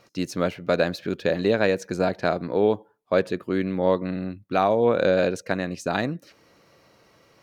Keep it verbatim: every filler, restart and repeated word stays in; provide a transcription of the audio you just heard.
die zum Beispiel bei deinem spirituellen Lehrer jetzt gesagt haben, oh, heute grün, morgen blau, äh, das kann ja nicht sein.